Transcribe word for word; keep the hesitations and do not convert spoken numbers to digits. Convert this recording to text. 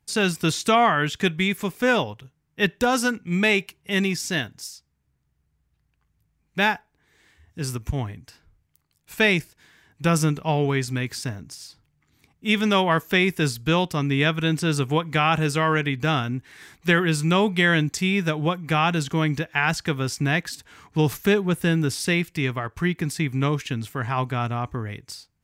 says the stars could be fulfilled. It doesn't make any sense. That is the point. Faith doesn't always make sense. Even though our faith is built on the evidences of what God has already done, there is no guarantee that what God is going to ask of us next will fit within the safety of our preconceived notions for how God operates.